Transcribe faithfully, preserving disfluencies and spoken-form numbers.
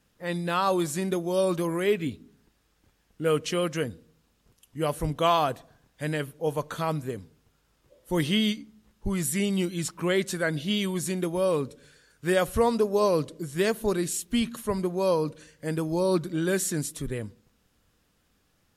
and now is in the world already. Little children, you are from God and have overcome them. For he who is in you is greater than he who is in the world. They are from the world, therefore they speak from the world, and the world listens to them.